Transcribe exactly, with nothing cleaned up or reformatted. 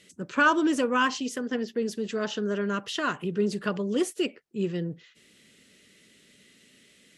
The problem is that Rashi sometimes brings midrashim that are not pshat. He brings you Kabbalistic even